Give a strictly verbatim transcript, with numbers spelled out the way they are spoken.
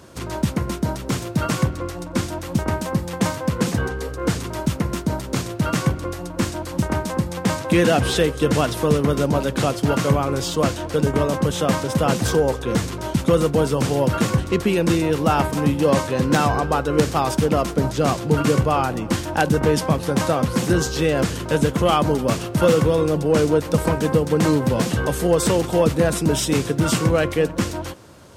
Get up, shake your butts, feel the rhythm of the cuts, walk around and sweat, feel the girl and push up and start talking. Cause the boys are hawking. E P M D is live from New York, and now I'm about to rip house, get up and jump, move your body as the bass pumps and thumps. This jam is a crowd mover for the girl and the boy with the funky dope maneuver. A four so-called dancing machine, cause this record